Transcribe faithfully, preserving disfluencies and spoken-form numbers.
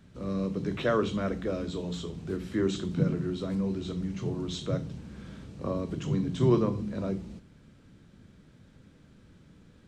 Uh, but they're charismatic guys also. They're fierce competitors. I know there's a mutual respect uh, between the two of them, and I